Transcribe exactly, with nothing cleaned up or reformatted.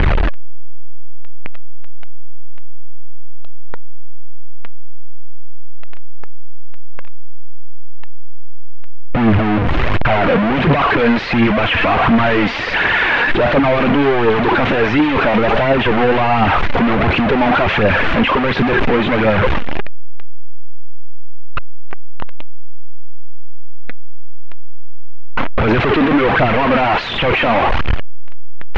Cara, muito bacana esse bate-papo, mas já tá na hora do, do cafezinho, cara, da tarde. Eu vou lá comer um pouquinho, tomar um café. A gente conversa depois melhor. Prazer foi tudo meu, cara. Um abraço. Tchau, tchau.